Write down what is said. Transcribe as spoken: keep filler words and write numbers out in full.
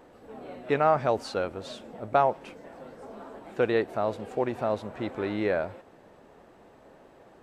In our health service, about thirty-eight thousand, forty thousand people a year